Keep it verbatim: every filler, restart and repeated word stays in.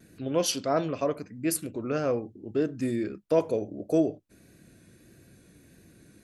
منشط عام لحركة الجسم كلها، وبيدي طاقة وقوة.